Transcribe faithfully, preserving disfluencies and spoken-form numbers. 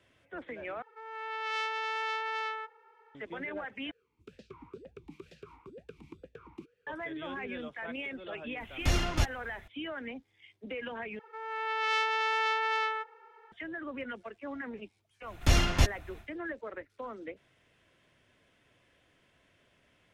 Esto, señor. Se pone guapito. Estaba en los ayuntamientos los y haciendo valoraciones de los ayuntamientos del gobierno, porque es una administración a la que a usted no le corresponde.